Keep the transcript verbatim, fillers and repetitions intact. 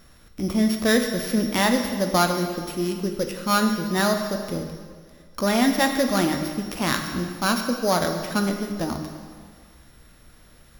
Intense thirst was soon added to the bodily fatigue with which Hans was now afflicted. Glance after glance he cast on the flask of water which hung at his belt.